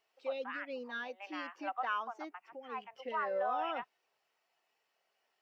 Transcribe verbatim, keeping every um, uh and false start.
January nineteenth, two thousand twenty-two